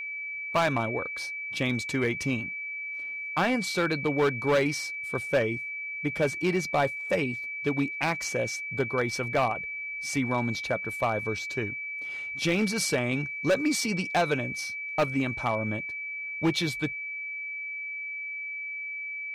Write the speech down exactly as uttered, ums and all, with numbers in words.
by my works. James two eighteen. I inserted the word grace for faith because it is by faith that we access the grace of God. See Romans chapter five, verse two. James is saying, let me see the evidence of the empowerment, which is the